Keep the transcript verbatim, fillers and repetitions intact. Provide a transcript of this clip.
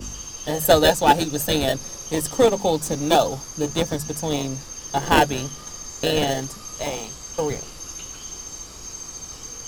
And so that's why he was saying it's critical to know the difference between a hobby and a career.